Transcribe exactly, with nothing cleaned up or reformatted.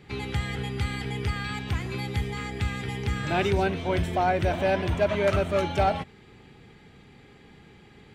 ninety-one point five F M and W M F O dot